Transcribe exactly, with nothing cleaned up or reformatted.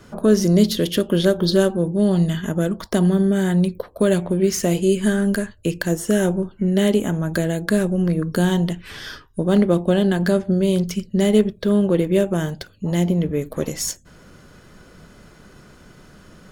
Abakozi n'ekiro ky'okujaguza abo boona abarikutamu amaani kukora kubiisaho ihanga, eka zaabo nari amagara gaabo mu Uganda oba nibakora na gavumenti nari ebitongore by'abantu nari nibeekoresa.